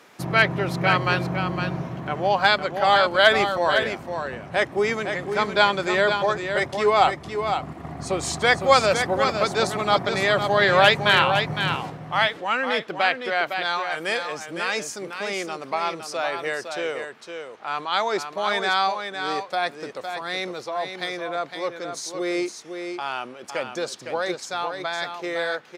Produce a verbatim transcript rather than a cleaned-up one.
Inspector's coming, coming, and we'll have and the we'll car, have ready, the car for ready for you. Heck, we even Heck, can we come even down to the airport and pick you up. Pick you up. So stick so with stick us. We're going to put this one up in the air for you right now. Right now. All right, we're underneath the backdraft now, and it is nice and clean on the bottom side here too. Um, I always point out the fact that the frame is all painted up, looking sweet. Um, it's got disc brakes out back here.